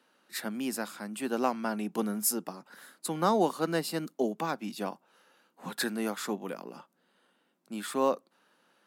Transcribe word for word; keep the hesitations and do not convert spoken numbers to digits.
沉迷在韩剧的浪漫里不能自拔，总拿我和那些欧巴比较，我真的要受不了了。你说